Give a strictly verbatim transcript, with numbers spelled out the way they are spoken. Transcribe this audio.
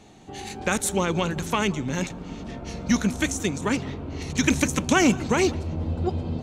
That's why I wanted to find you, man. You can fix things, right? You can fix the plane, right?